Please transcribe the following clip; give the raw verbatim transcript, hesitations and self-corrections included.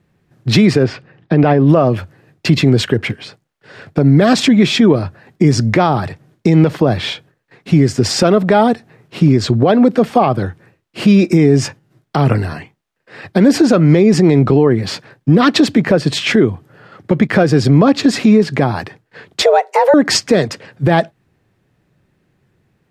Jesus, and I love teaching the scriptures. But Master Yeshua is God in the flesh. He is the Son of God. He is one with the Father. He is Adonai. And this is amazing and glorious, not just because it's true, but because as much as he is God, to whatever extent that